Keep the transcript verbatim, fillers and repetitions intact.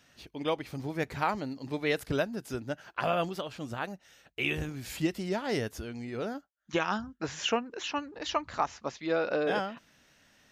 unglaublich, von wo wir kamen und wo wir jetzt gelandet sind, ne? Aber man muss auch schon sagen, ey, vierte Jahr jetzt irgendwie, oder? Ja, das ist schon, ist schon, ist schon krass, was wir, äh, ja.